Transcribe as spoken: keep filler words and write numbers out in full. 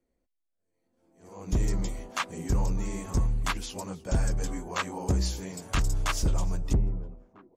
You don't need me, and you don't need him. You just want a bag, baby, why you always fiending? Said I'm a demon.